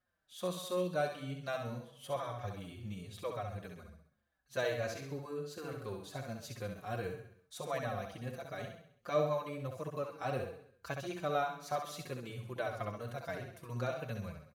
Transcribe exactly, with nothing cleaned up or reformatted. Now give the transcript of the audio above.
स्वच्छ गागि नानु सहाभागि नि स्लगान होदोंमोन, जाय गासैखौबो सोहोरखौ साखोन-सिखोन आरो समायना लाखिनो थाखाय गाव गावनि नखरफोर आरो खाथि-खाला साफ-सिखोननि हुदा खालामनो थाखाय थुलुंगा होदोंमोन।